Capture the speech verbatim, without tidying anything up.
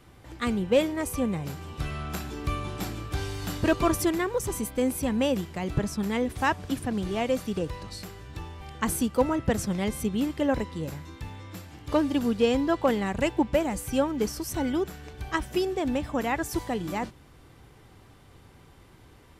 a nivel nacional. Proporcionamos asistencia médica al personal F A P y familiares directos, así como al personal civil que lo requiera, contribuyendo con la recuperación de su salud a fin de mejorar su calidad